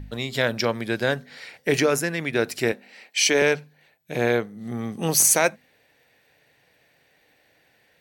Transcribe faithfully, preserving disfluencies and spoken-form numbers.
که انجام میدادن اجازه نمیداد که شعر اون صد